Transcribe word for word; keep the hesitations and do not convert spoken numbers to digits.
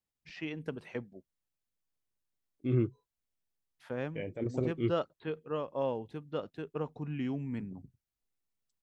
شيء انت بتحبه. مهم. فاهم؟ يعني انت مثلا. مم. وتبدأ تقرا اه وتبدأ تقرا كل يوم منه.